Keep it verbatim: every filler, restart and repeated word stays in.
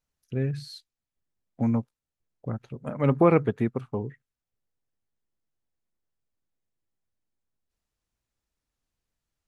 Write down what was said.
Tres, uno, cuatro. Ah, ¿me lo puedo repetir, por favor?